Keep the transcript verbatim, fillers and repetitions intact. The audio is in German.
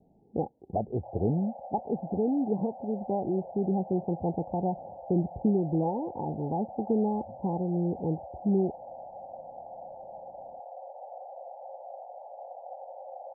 Ja. Was ist drin? Was ist drin? Die Hauptrebsorten für die Herstellung von Francia Corta sind Pinot Blanc, also Weißburgunder, Chardonnay und Pinot